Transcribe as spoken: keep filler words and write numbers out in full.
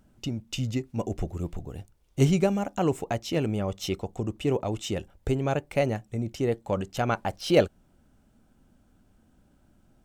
tim tije ma opogore opogore. E higa mar alufu achiel mia ochiko kod piero auchiel, piny mar Kenya ne nitiere kod chama achiel